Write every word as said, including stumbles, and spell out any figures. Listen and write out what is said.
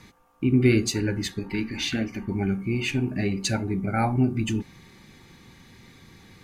Invece la discoteca scelta come location è il Charlie Brown di Giuliano.